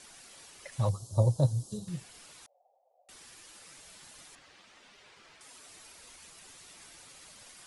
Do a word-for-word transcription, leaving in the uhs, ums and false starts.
Không, không.